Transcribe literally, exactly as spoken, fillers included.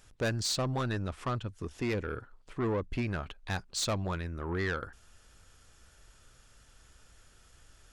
Then someone in the front of the theater threw a peanut at someone in the rear.